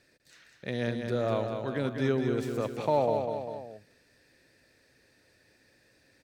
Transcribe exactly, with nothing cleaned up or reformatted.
And uh, we're going to deal with uh, Paul.